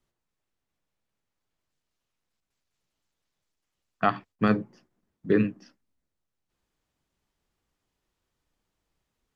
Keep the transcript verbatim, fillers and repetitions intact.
أحمد. بنت.